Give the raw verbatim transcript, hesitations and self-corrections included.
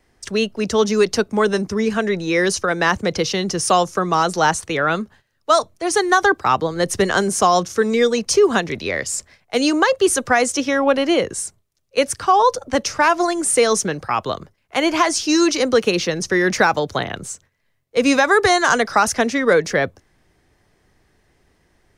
Last week, we told you it took more than three hundred years for a mathematician to solve Fermat's last theorem. Well, there's another problem that's been unsolved for nearly two hundred years, and you might be surprised to hear what it is. It's called the traveling salesman problem, and it has huge implications for your travel plans. If you've ever been on a cross-country road trip,